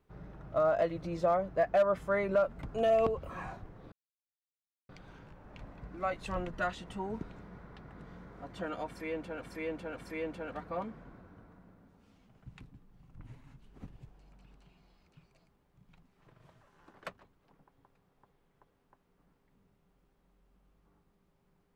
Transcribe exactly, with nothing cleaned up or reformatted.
uh, L E Ds are. They're error free. Look, no lights are on the dash at all. I'll turn it off for you and turn it for you and turn it for you and turn it back on.